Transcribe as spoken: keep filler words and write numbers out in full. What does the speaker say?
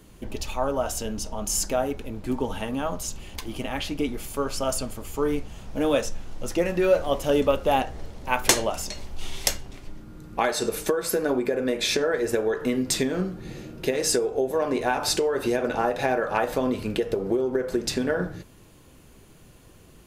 guitar lessons on Skype and Google Hangouts. You can actually get your first lesson for free. Anyways, let's get into it. I'll tell you about that after the lesson. All right, so the first thing that we got to make sure is that we're in tune. Okay, so over on the App Store, if you have an iPad or iPhone, you can get the Will Ripley Tuner.